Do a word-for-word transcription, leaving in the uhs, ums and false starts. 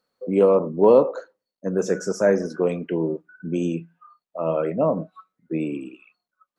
your work in this exercise is going to be, uh, you know, the